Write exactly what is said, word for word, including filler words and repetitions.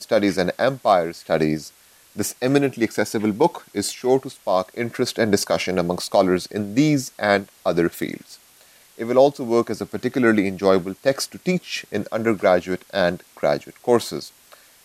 studies and empire studies, this eminently accessible book is sure to spark interest and discussion among scholars in these and other fields. It will also work as a particularly enjoyable text to teach in undergraduate and graduate courses.